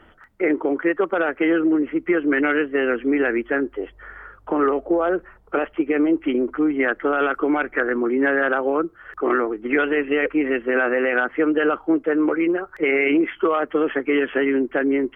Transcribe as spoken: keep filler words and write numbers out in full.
en concreto para aquellos municipios menores de dos mil habitantes, con lo cual prácticamente incluye a toda la comarca de Molina de Aragón, con lo que yo desde aquí, desde la delegación de la Junta en Molina, eh, insto a todos aquellos ayuntamientos